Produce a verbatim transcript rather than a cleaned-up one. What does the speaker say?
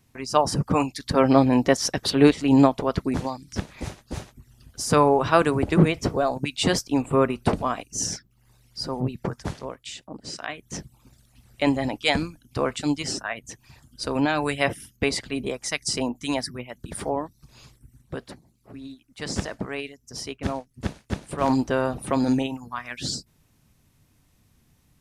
is also going to turn on, and that's absolutely not what we want. So how do we do it? Well, we just invert it twice. So we put a torch on the side, and then again a torch on this side. So now we have basically the exact same thing as we had before, but we just separated the signal from the from the main wires.